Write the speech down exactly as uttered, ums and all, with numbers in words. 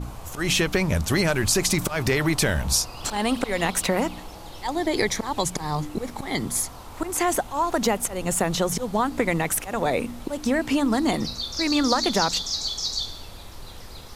Free shipping and three sixty-five day returns. Planning for your next trip? Elevate your travel style with Quince. Quince has all the jet-setting essentials you'll want for your next getaway, like European linen, premium luggage options.